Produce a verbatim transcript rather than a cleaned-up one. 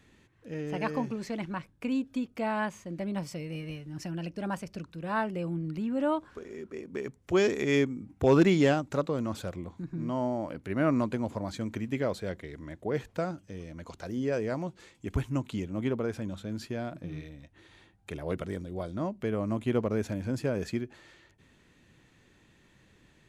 Eh, ¿Sacás conclusiones más críticas en términos de, de, de no sé, una lectura más estructural de un libro? Puede, eh, podría, trato de no hacerlo. Uh-huh. No, primero no tengo formación crítica, o sea que me cuesta, eh, me costaría, digamos, y después no quiero, no quiero perder esa inocencia, uh-huh. eh, que la voy perdiendo igual, ¿no? Pero no quiero perder esa inocencia de decir...